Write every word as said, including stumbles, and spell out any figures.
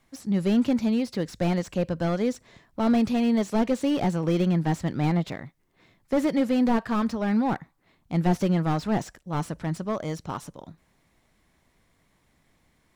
Nuveen continues to expand its capabilities while maintaining its legacy as a leading investment manager. Visit Nuveen dot com to learn more. Investing involves risk. Loss of principal is possible.